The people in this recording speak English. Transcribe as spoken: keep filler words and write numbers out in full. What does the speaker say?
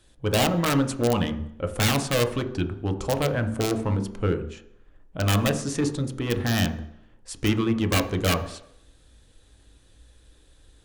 Without a moment's warning, a fowl so afflicted will totter and fall from its perch, and unless assistance be at hand, speedily give up the ghost.